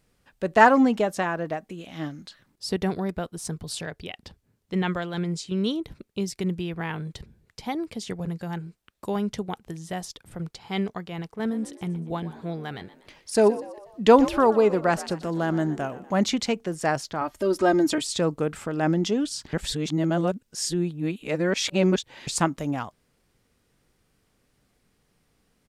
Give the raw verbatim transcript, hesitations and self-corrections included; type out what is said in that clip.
But that only gets added at the end. So don't worry about the simple syrup yet. The number of lemons you need is going to be around ten because you're going to go on, going to want the zest from ten organic lemons and one whole lemon. So don't throw away the rest of the lemon, though. Once you take the zest off, those lemons are still good for lemon juice or something else.